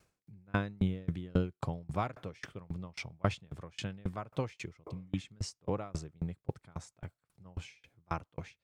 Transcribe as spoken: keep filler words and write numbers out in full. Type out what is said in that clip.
na niewielką wartość, którą wnoszą. Właśnie wnoszenie wartości, już o tym mówiliśmy sto razy w innych podcastach. Wnoś wartość.